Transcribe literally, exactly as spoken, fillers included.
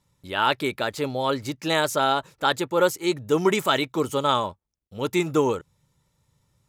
ह्या केकाचें मोल जितलें आसा ताचे परस एक दमडी फारीक करचोंना हांव. मतींत दवर!